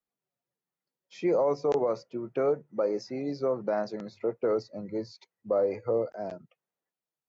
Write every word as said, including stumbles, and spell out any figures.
She also was tutored by a series of dancing instructors engaged by her aunt.